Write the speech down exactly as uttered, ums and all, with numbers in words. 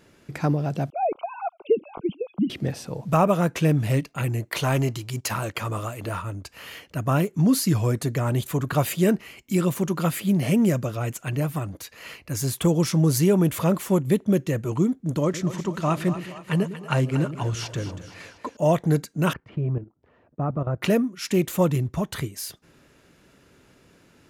Die Kamera da nicht mehr so. Barbara Klemm hält eine kleine Digitalkamera in der Hand. Dabei muss sie heute gar nicht fotografieren. Ihre Fotografien hängen ja bereits an der Wand. Das Historische Museum in Frankfurt widmet der berühmten deutschen Fotografin eine eigene Ausstellung, geordnet nach Themen. Barbara Klemm steht vor den Porträts.